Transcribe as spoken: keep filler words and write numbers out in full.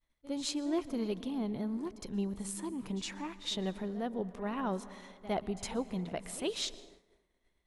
Then she lifted it again and looked at me with a sudden contraction of her level brows that betokened vexation.